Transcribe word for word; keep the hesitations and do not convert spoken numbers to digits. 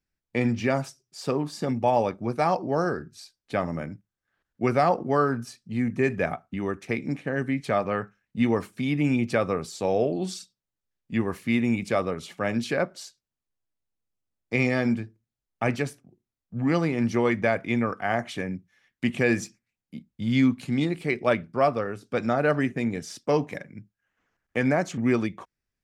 and just so symbolic, without words, gentlemen, without words, you did that. You were taking care of each other. You were feeding each other's souls. You were feeding each other's friendships. And I just really enjoyed that interaction because you communicate like brothers, but not everything is spoken. And that's really